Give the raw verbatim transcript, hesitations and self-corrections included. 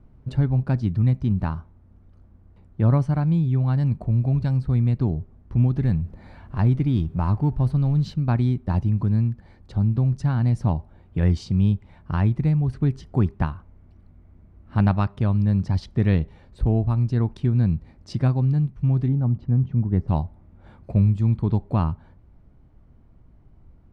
철봉까지 눈에 띈다. 여러 사람이 이용하는 공공장소임에도 부모들은 아이들이 마구 벗어놓은 신발이 나뒹구는 전동차 안에서 열심히 아이들의 모습을 찍고 있다. 하나밖에 없는 자식들을 소황제로 키우는 지각 없는 부모들이 넘치는 중국에서 공중도덕과